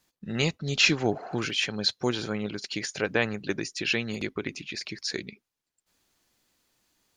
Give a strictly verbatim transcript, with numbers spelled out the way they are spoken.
Нет ничего хуже, чем использование людских страданий для достижения геополитических целей.